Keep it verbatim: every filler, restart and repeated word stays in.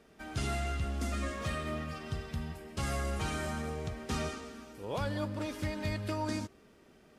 Olho pro infinito e